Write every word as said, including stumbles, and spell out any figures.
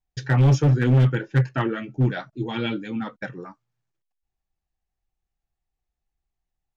escamosos de una perfecta blancura, igual al de una perla.